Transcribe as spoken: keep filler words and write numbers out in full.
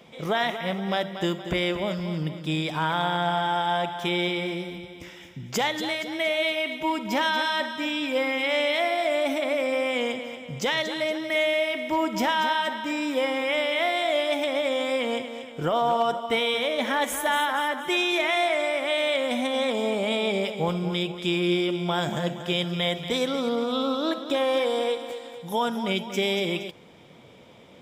रहमत पे उनकी आंखें जलने बुझा दिए, जलने बुझा दिए, रोते हंसा दिए, उनकी महकिन दिल के गुनचे